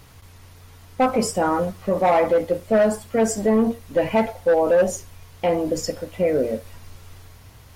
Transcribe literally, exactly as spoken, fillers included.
Pakistan provided the first president, the headquarters, and the secretariat.